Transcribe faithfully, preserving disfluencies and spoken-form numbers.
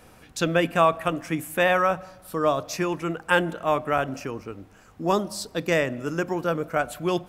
to make our country fairer for our children and our grandchildren. Once again, the Liberal Democrats will